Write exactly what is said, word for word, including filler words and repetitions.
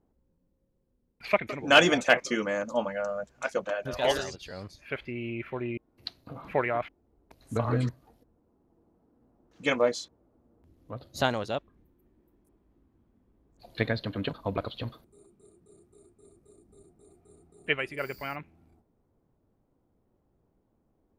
It's fucking tenable. Not even tech two, man. Oh my god. I feel bad now. All the drones. fifty, forty, forty off. Get him, Vice. What? Sino is up. Okay, guys, jump, jump, jump. I'll Black Ops jump. Hey, Vice, you got a good point on him?